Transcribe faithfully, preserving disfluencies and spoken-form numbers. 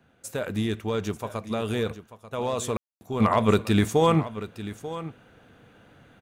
تأدية واجب فقط لا غير. تواصل يكون عبر التليفون